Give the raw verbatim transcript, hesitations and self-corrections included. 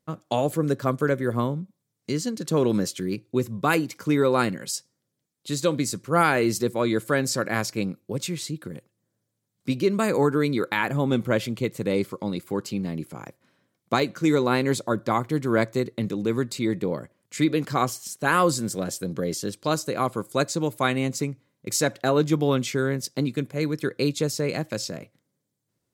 all from the comfort of your home, isn't a total mystery with Byte clear aligners. Just don't be surprised if all your friends start asking, what's your secret? Begin by ordering your at-home impression kit today for only fourteen ninety-five dollars. Byte clear aligners are doctor-directed and delivered to your door. Treatment costs thousands less than braces, plus they offer flexible financing, accept eligible insurance, and you can pay with your H S A F S A.